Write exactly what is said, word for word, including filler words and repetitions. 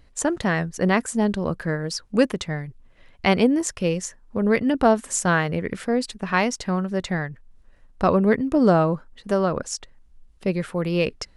Sometimes an accidental occurs with the turn, and in this case, when written above the sign, it refers to the highest tone of the turn, but when written below, to the lowest. Figure forty-eight.